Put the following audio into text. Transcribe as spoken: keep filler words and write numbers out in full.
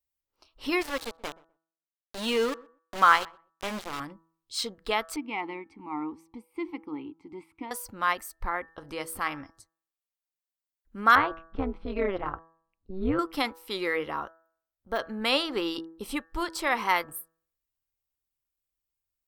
Here's what you said. You, Mike, and John should get together tomorrow specifically to discuss Mike's part of the assignment. Mike can figure it out. You can figure it out. But maybe if you put your heads